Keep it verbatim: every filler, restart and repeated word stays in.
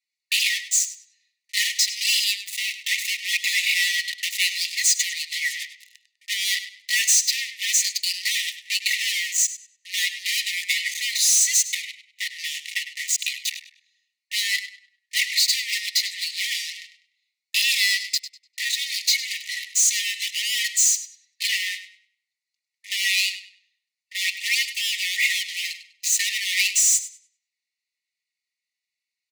Yes. And to me, in fact, I felt like I had a family history there. And that still wasn't enough because my mother and her sister had not had breast cancer. And they were still relatively young. And there's only two of them, so the odds, you know, my, my grandfather had like seven or eight